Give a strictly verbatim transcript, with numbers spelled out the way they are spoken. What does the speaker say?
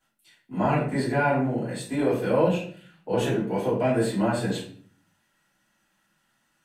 Μάρτης γάρ μου εστί ο Θεός, ως επιποθώ πάντες ημάσες